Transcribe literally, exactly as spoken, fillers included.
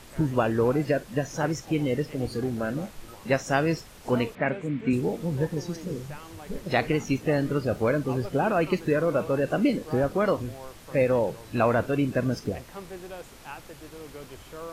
tus valores, ya, ya sabes quién eres como ser humano, ya sabes conectar contigo, oh, ya creciste, ya creciste dentro hacia afuera, entonces claro, hay que estudiar oratoria también, estoy de acuerdo, pero la oratoria interna es clave.